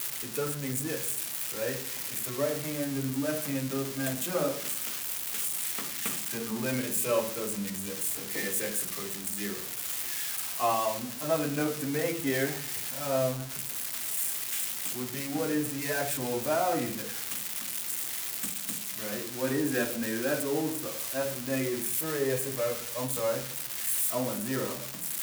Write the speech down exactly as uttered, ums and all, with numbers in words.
it doesn't exist, right? If the right hand and the left hand don't match up, then the limit itself doesn't exist, okay, as x approaches zero. Um, another note to make here um, would be, what is the actual value there? Right? What is f of negative? That's old stuff. F of negative three, as if I, I'm sorry, I want zero.